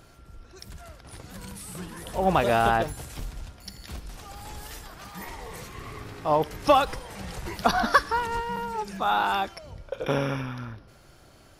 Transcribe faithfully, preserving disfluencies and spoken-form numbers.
Oh my god. Oh fuck. Fuck.